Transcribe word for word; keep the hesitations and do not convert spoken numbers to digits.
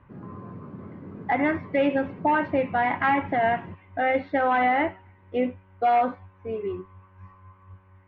Ellen Strain was portrayed by actor Maurice Schroyer in both series.